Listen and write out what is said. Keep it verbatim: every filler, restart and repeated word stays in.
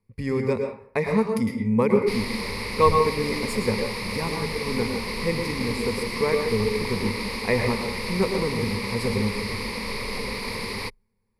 ꯄꯤꯌꯣꯗ ꯑꯩꯍꯥꯛꯀꯤ ꯃꯔꯨꯞꯀꯤ ꯀꯝꯄꯅꯤ ꯑꯁꯤꯗ ꯌꯥꯝꯅ ꯊꯨꯅ ꯍꯦꯟꯖꯤꯟꯅ ꯁꯕꯁꯀ꯭ꯔꯥꯏꯕ ꯇꯧꯔꯛꯈꯤꯕꯗꯨ ꯑꯩꯍꯥꯛ ꯉꯛꯃꯟꯗꯅ ꯊꯥꯖꯕ ꯉꯝꯈꯤꯗꯦ ꯫